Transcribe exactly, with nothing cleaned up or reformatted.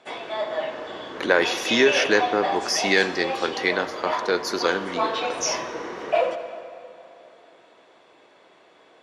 Gleich vier Schlepper bugsieren den Containerfrachter zu seinem Liegeplatz.